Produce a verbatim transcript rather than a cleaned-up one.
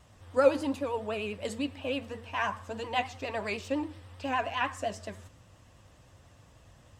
rose into a wave as we paved the path for the next generation to have access to